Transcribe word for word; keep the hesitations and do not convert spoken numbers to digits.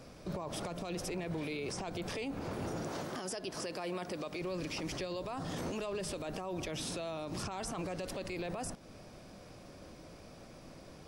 გვაქვს გათვალისწინებული საკითხი. ამ საკითხზე გაიმართება პირველ რიგში მსჯელობა, უმრავლესობა დაუჭერს მხარს ამ გადაწყვეტილებას.